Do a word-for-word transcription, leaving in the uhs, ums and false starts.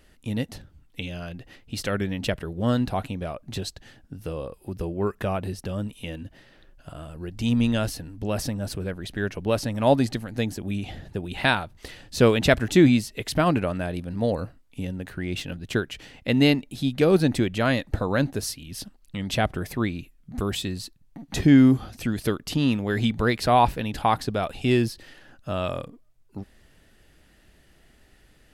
in it. And he started in chapter one talking about just the the work God has done in uh, redeeming us and blessing us with every spiritual blessing and all these different things that we that we have. So in chapter two, he's expounded on that even more in the creation of the church. And then he goes into a giant parentheses in chapter three, verses two through thirteen, where he breaks off and he talks about his uh